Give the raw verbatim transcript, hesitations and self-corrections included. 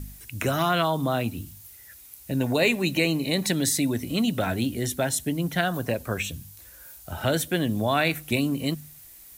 God Almighty. And the way we gain intimacy with anybody is by spending time with that person. A husband and wife gain in